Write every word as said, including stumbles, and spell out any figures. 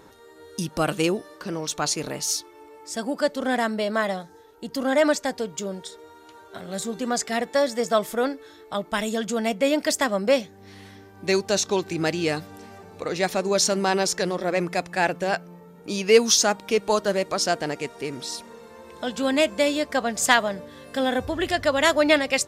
I per Déu que no els passi res. Segur que tornaran bé, mare, i tornarem a estar tots junts. En les últimes cartes, des del front, el pare i el Joanet deien que estaven bé. Déu t'escolti, Maria, però ja fa dues setmanes que no rebem cap carta i Déu sap què pot haver passat en aquest temps. El Joanet deia que avançaven, que la república acabarà guanyant aquesta